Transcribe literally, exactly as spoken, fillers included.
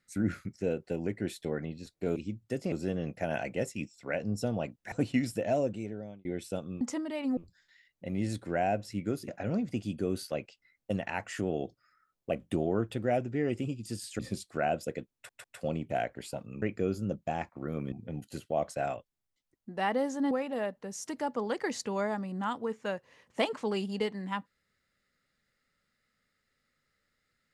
through the, the liquor store, and he just goes, he doesn't goes in and kind of, I guess he threatens them, like, I'll use the alligator on you or something. Intimidating. And he just grabs, he goes, I don't even think he goes like an actual like door to grab the beer. I think he just, just grabs like a twenty pack or something. He goes in the back room and, and just walks out. That isn't a way to, to stick up a liquor store. I mean, not with the, thankfully he didn't have